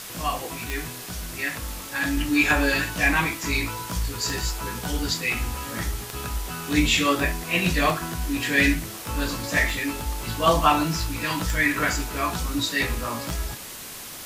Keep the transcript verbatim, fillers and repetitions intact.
about what we do, yeah, and we have a dynamic team to assist with all the stages of training. We ensure that any dog we train for personal protection is well balanced. We don't train aggressive dogs or unstable dogs.